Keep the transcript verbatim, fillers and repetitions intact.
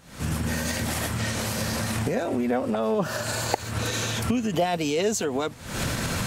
Yeah, we don't know who the daddy is or what